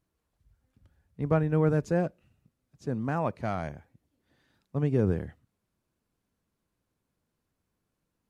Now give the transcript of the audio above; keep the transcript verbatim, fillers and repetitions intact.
Anybody know where that's at? It's in Malachi. Let me go there.